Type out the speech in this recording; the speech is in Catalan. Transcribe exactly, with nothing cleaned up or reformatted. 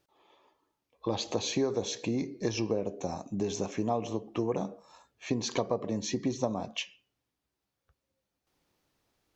L'estació d'esquí és oberta des de finals d'octubre fins cap a principis de maig.